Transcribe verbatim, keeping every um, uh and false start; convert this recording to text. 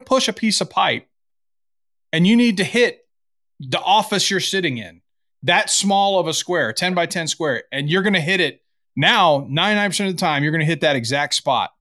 push a piece of pipe and you need to hit the office you're sitting in, that small of a square, ten by ten square, and you're going to hit it now, ninety-nine percent of the time, you're going to hit that exact spot.